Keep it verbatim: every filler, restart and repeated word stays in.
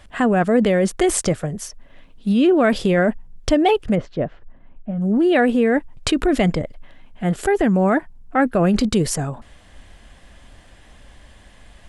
However, there is this difference. You are here to make mischief, and we are here to prevent it, and furthermore, are going to do so.